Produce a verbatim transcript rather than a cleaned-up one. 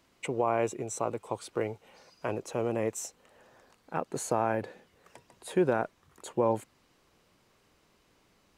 wires inside the clock spring, and it terminates out the side to that twelve